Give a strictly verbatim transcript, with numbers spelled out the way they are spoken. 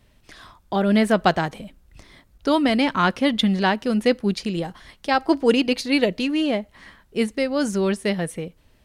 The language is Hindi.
और उन्हें सब पता थे। तो मैंने आखिर झुंझला के उनसे पूछ ही लिया कि आपको पूरी डिक्शनरी रटी हुई है। इस पे वो ज़ोर से हंसे।